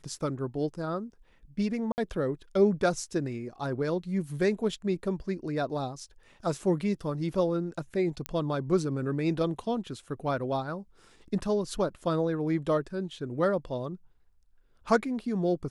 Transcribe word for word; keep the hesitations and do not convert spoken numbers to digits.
this thunderbolt, and, beating my throat, "O destiny," I wailed, "you've vanquished me completely at last." As for Giton, he fell in a faint upon my bosom and remained unconscious for quite a while, until a sweat finally relieved our tension, whereupon, hugging Hugh Mulpeth